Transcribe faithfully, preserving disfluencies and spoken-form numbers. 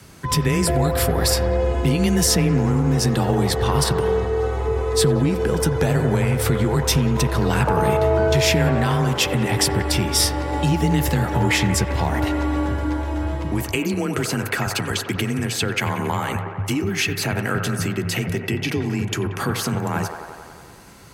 For today's workforce, being in the same room isn't always possible. So we've built a better way for your team to collaborate, to share knowledge and expertise, even if they're oceans apart. With eighty-one percent of customers beginning their search online, dealerships have an urgency to take the digital lead to a personalized